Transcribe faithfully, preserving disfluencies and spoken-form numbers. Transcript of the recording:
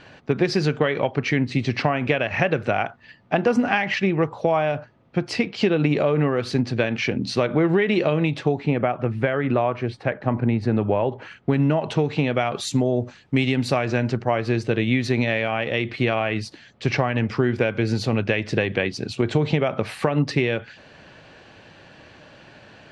that this is a great opportunity to try and get ahead of that and doesn't actually require particularly onerous interventions. Like, we're really only talking about the very largest tech companies in the world. We're not talking about small, medium-sized enterprises that are using A I, A P Is to try and improve their business on a day-to-day basis. We're talking about the frontier